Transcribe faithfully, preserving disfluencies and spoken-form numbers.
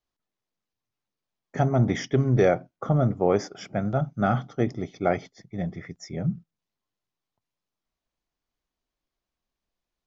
Kann man die Stimmen der Common-Voice-Spender nachträglich leicht identifizieren?